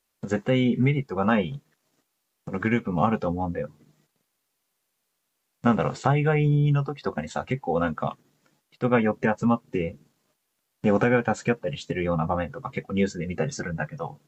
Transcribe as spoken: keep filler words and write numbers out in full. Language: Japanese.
絶対メリットがないそのグループもあると思うんだよ。なんだろう、災害の時とかにさ、結構なんか、人が寄って集まって、で、お互いを助け合ったりしてるような場面とか結構ニュースで見たりするんだけど、